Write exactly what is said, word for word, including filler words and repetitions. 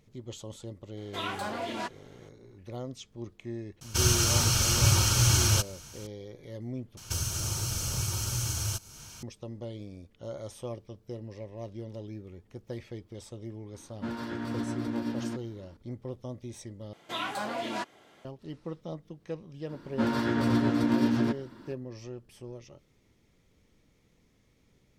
E mas são sempre uh, grandes porque de ano é, é muito. Temos também a, a sorte de termos a Rádio Onda Livre, que tem feito essa divulgação, tem sido uma parceira importantíssima. E, portanto, cada dia no programa temos pessoas